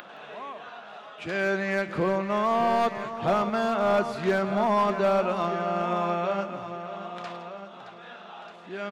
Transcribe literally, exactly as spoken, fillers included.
گریه کناد همه از یه مادرن، یه